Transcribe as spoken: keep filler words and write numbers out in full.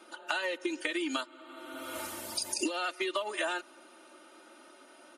آية كريمة وفي ضوئها